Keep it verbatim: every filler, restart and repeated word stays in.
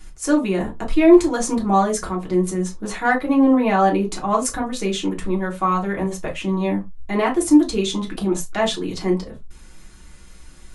Sylvia, appearing to listen to Molly's confidences, was hearkening in reality to all this conversation between her father and the specksioneer, and at this invitation she became especially attentive.